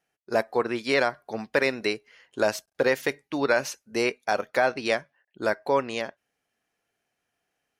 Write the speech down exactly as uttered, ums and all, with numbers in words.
La cordillera comprende las prefecturas de Arcadia, Laconia